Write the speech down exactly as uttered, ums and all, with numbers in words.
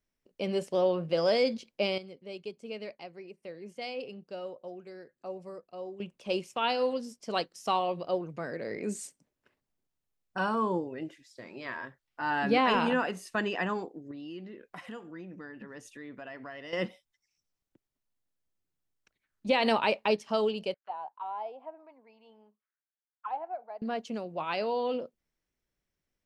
in this little village, and they get together every Thursday and go older over old case files to like solve old murders. Oh, interesting. Yeah. Um, yeah. I, you know, it's funny. I don't read. I don't read murder mystery, but I write it. Yeah, no, I, I totally get that. I haven't been reading, I haven't read much in a while.